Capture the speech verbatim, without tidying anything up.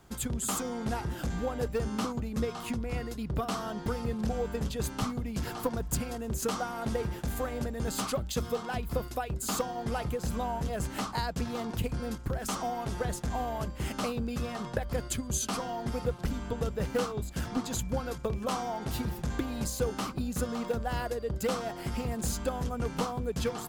too soon. Not one of them moody, make humanity bond, bringing more than just beauty from a tannin salon. They framing in a structure for life, a fight song, like as long as Abby and Caitlin press on, rest on. Amy and Becca too strong, we're the people of the hills, we just wanna belong. Keith B so easily the ladder to dare, hands stung on the rung of Joe's